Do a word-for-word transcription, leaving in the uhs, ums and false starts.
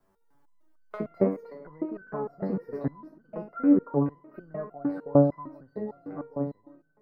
To test radio transmitting systems, a pre-recorded female voice was transmitted to her voice